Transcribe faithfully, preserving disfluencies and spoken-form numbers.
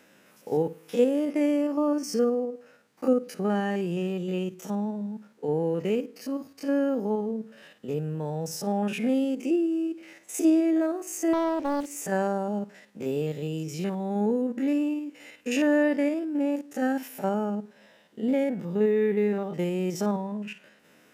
Ô et les roseaux, côtoyez les temps, ô des tourtereaux, les mensonges médits, silence et ça, dérision oublie, je les métaphores, les brûlures des anges.